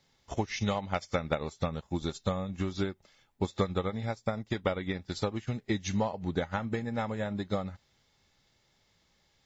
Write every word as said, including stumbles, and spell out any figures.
خوشنام هستند در استان خوزستان، جزو استاندارانی هستند که برای انتصابشون اجماع بوده هم بین نمایندگان